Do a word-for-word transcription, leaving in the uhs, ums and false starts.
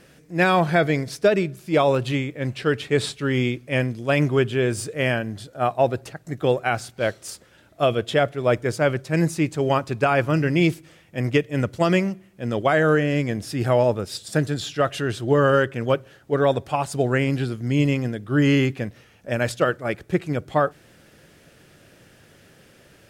Now, having studied theology and church history and languages and uh, all the technical aspects of a chapter like this, I have a tendency to want to dive underneath and get in the plumbing and the wiring and see how all the sentence structures work and what, what are all the possible ranges of meaning in the Greek, and, and I start like picking apart.